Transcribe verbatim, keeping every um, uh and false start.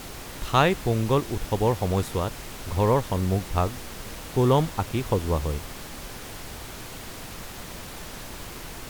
থাই পোংগল উৎসৱৰ সময়ছোৱাত ঘৰৰ সন্মুখভাগ কোলম আঁকি সজোৱা হয়।